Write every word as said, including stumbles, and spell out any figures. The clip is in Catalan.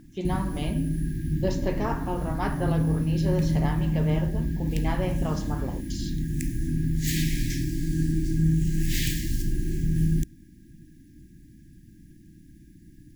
Finalment, destacar el remat de la cornisa de ceràmica verda combinada entre els merlets.